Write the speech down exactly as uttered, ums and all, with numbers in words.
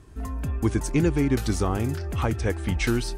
With its innovative design, high-tech features,